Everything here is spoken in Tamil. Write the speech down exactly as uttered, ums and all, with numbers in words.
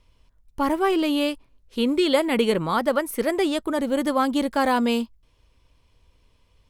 பரவாயில்லையே, ஹிந்தில நடிகர் மாதவன் சிறந்த இயக்குனர் விருது வாங்கியிருக்காராமே.